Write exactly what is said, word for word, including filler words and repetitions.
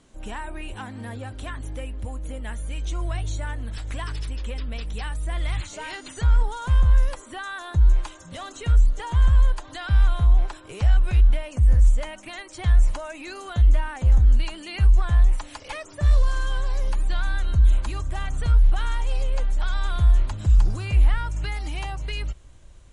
Carry on, now you can't stay put in a situation. Clock ticking, make your selection. It's a war zone, don't you stop, no. Every day's a second chance for you and I only live once. It's a war zone, you got to fight on. We have been here before.